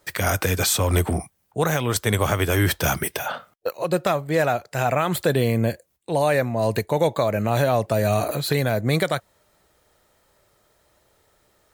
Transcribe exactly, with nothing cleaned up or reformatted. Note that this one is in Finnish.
että ei tässä ole niinku urheilullisesti niinku hävitä yhtään mitään. Otetaan vielä tähän Ramstedin laajemmalti koko kauden ajalta ja siinä, että minkä takia